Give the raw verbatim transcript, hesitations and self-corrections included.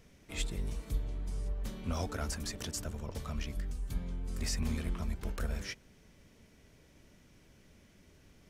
Jištění. Mnohokrát jsem si představoval okamžik, kdy si můj reklamy poprvé všiml.